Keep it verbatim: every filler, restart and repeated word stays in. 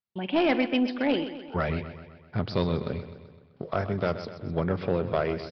like, hey, everything's great. Right. Absolutely. I think that's wonderful advice.